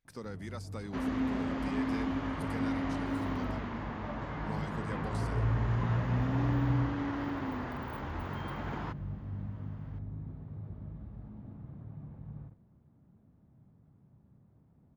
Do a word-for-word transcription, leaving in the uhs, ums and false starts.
ktoré vyrastajú v biede, v generačnej chudobe. Mnohé chodia bosé.